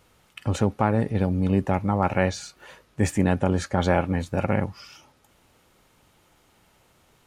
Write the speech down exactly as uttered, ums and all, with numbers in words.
El seu pare era un militar navarrès destinat a les casernes de Reus.